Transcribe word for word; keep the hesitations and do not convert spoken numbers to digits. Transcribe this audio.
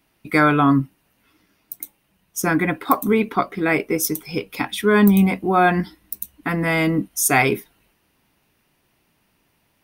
you go along. So I'm going to pop repopulate this with the hit catch run unit one and then save.